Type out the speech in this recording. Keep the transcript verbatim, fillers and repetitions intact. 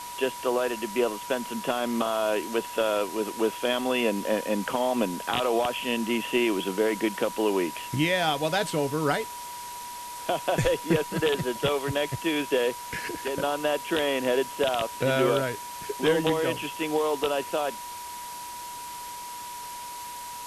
Just delighted to be able to spend some time uh, with, uh, with with family and, and, and calm and out of Washington, D C It was a very good couple of weeks. Yeah, well, that's over, right? Yes, it is. It's over next Tuesday. Getting on that train, headed south. All right. A little more interesting world than I thought.